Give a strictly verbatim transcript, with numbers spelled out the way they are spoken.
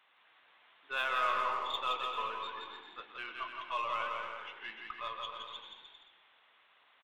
There are also voices that do not tolerate extreme closeness.